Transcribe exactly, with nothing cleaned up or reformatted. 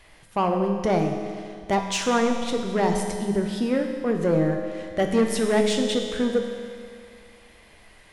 Following day, that triumph should rest either here or there, that the insurrection should prove a